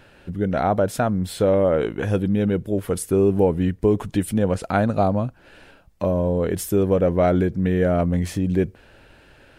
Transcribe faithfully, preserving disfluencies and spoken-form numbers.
vi begyndte at arbejde sammen, så havde vi mere og mere brug for et sted, hvor vi både kunne definere vores egne rammer, og et sted, hvor der var lidt mere, man kan sige, lidt